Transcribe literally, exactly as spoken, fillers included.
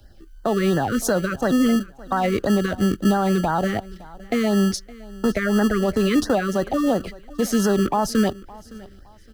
Elena, so that's like mm-hmm. I ended up knowing about it. And like I remember looking into it, I was like, oh, like this is an awesome